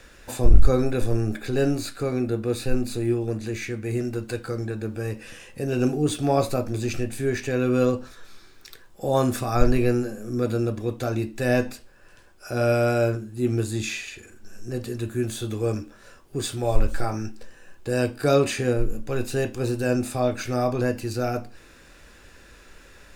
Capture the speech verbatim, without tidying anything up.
Von Konde von Klenzkonde bis hin zu jugendliche Behinderte Konde dabei in einem Ausmaß, das man sich nicht vorstellen will. Und vor allen Dingen mit einer Brutalität, äh, die man sich nicht in der Künste drum ausmalen kann. Der kölsche Polizeipräsident Falk Schnabel hat gesagt,